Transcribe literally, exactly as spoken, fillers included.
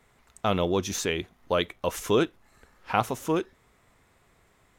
I don't know, what'd you say? Like a foot? Half a foot?